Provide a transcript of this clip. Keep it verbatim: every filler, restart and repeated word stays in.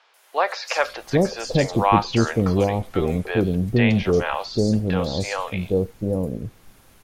Lex kept its Lex existing kept its roster, existing including roster, Boom including Biff, Danger Mouse, and Docione.